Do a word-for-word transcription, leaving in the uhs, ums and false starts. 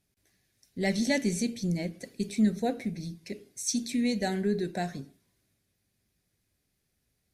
La villa des Épinettes est une voie publique située dans le de Paris.